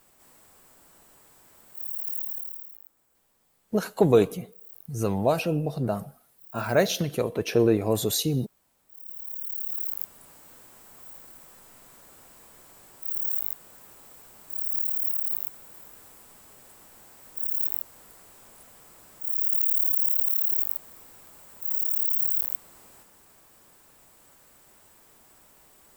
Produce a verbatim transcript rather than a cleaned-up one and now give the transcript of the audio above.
— Легковиті, — завважив Богдан, а гречники оточили його з усіх боків.